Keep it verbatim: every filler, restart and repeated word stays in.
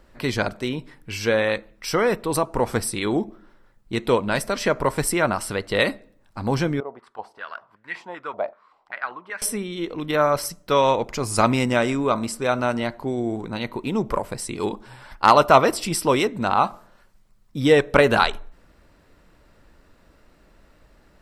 také žarty, že čo je to za profesiu? Je to najstaršia profesia na svete a môžem ju robiť z postele v dnešnej dobe. A ľudia si, ľudia si to občas zamieňajú a myslia na nejakú, na nejakú inú profesiu. Ale tá vec číslo jedna je predaj.